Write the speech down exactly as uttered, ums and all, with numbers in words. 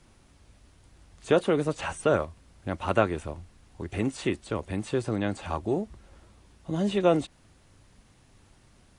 지하철역에서 잤어요. 그냥 바닥에서. 거기 벤치 있죠. 벤치에서 그냥 자고 한 한 시간